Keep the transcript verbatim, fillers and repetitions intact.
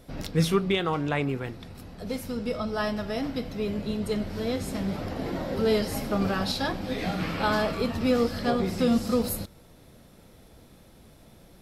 This would be an online event. This will be online event between Indian players and players from Russia. Uh, it will help to improve